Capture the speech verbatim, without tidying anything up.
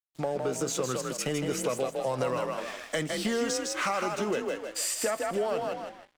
Small business owners attaining this level on their own. And here's how to do it. Step one,